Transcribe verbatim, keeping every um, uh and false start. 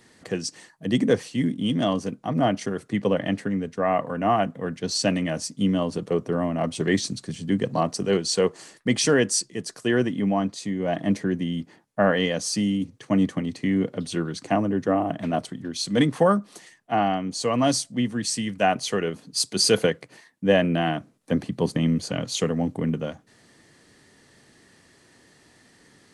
because I did get a few emails, and I'm not sure if people are entering the draw or not, or just sending us emails about their own observations, because you do get lots of those. So make sure it's it's clear that you want to uh, enter the R A S C twenty twenty-two Observers Calendar Draw, and that's what you're submitting for. Um, so unless we've received that sort of specific, then uh, then people's names uh, sort of won't go into the